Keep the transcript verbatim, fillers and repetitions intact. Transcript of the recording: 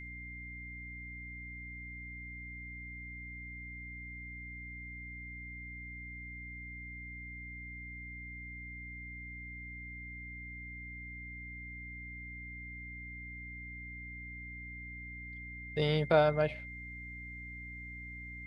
Sim, vai, mas